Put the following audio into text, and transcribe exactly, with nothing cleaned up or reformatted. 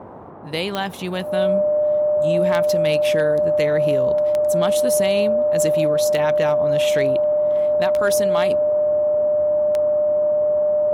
They left you with them. You have to make sure that they're healed. It's much the same as if you were stabbed out on the street. That person might